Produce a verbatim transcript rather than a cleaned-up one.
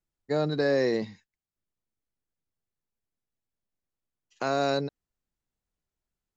Going today. Uh,